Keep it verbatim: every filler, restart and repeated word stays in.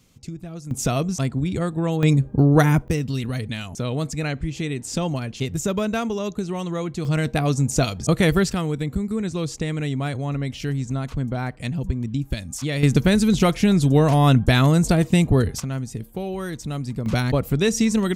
two thousand subs. Like, we are growing rapidly right now. So once again, I appreciate it so much. Hit the sub button down below because we're on the road to one hundred thousand subs. Okay, first comment. With Nkunku and his low stamina, you might want to make sure he's not coming back and helping the defense. Yeah, his defensive instructions were on balanced, I think, where sometimes he hit forward, sometimes he come back. But for this season, we're going